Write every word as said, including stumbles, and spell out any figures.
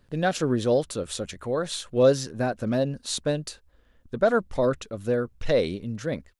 The natural result of such a course was that the men spent the better part of their pay in drink.